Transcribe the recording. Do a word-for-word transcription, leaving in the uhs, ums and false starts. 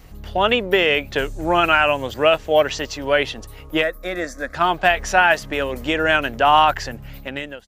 plenty big to run out on those rough water situations, yet it is the compact size to be able to get around in docks and, and in those